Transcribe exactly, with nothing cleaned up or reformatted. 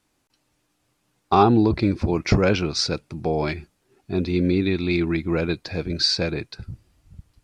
"I'm looking for treasure," said the boy, and he immediately regretted having said it.